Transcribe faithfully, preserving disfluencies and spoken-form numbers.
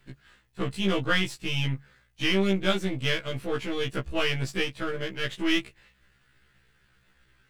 Totino Grace team. Jalen doesn't get, unfortunately, to play in the state tournament next week.